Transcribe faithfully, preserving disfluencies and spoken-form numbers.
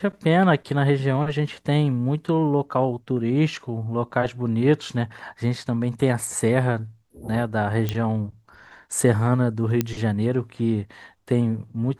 Que pena, aqui na região a gente tem muito local turístico, locais bonitos, né? A gente também tem a serra, né, da região serrana do Rio de Janeiro, que tem muito